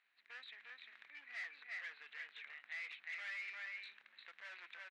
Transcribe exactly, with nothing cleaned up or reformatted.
Who has presidential ashtrays? Mister President.